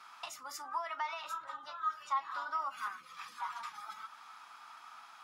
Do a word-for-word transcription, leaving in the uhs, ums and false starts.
Subuh-subuh dia balik satu tu. Ha.